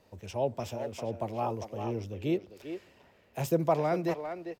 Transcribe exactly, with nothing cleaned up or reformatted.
el que sol, passar, sol parlar als pagesos d'aquí, estem parlant de